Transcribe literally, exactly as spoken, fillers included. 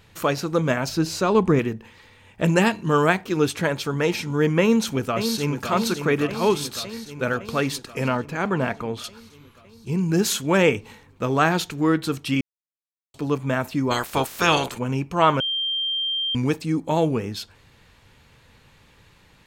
sacrifice of the Mass is celebrated. And that miraculous transformation remains with us in consecrated hosts that are placed in our tabernacles. In this way, the last words of Jesus in the Gospel of Matthew are fulfilled when he promised, "I am with you always,